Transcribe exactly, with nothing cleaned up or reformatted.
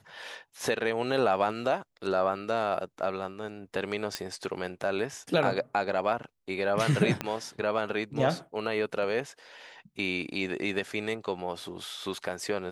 Se reúne la banda, la banda hablando en términos instrumentales, a, Claro. a grabar y graban ritmos, graban ritmos ¿Ya? una y otra vez y, y, y definen como sus, sus canciones.